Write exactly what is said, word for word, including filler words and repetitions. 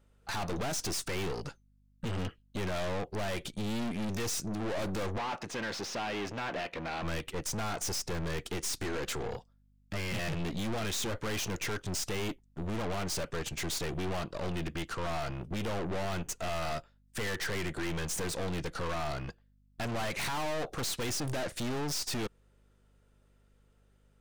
how the West has failed. Mm-hmm. You know, like you, you this the rot that's in our society is not economic, it's not systemic, it's spiritual. And you want a separation of church and state? We don't want a separation of church and state. We want only to be Quran. We don't want uh, fair trade agreements. There's only the Quran. And like how persuasive that feels to